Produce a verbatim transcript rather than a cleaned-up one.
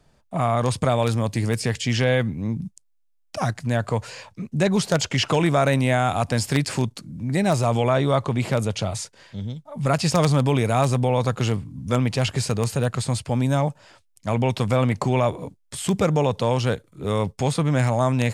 a rozprávali sme o tých veciach, čiže tak nejako degustačky, školy varenia a ten street food, kde nás zavolajú, ako vychádza čas. Mm-hmm. V Bratislave sme boli raz a bolo tak, že veľmi ťažké sa dostať, ako som spomínal, ale bolo to veľmi cool a super bolo to, že pôsobíme hlavne